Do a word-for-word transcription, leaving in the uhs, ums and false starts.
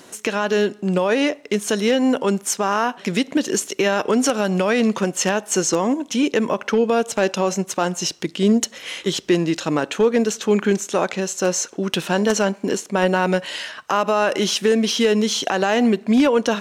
gerade neu installieren, und zwar gewidmet ist er unserer neuen Konzertsaison, die im Oktober zweitausendzwanzig beginnt. Ich bin die Dramaturgin des Tonkünstlerorchesters, Ute van der Sanden ist mein Name, aber ich will mich hier nicht allein mit mir unterhalten.